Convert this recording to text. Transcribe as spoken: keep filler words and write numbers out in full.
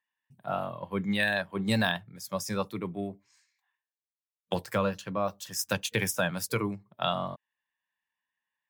uh, hodně, hodně ne. My jsme vlastně za tu dobu potkali třeba tři sta čtyři sta investorů. Uh,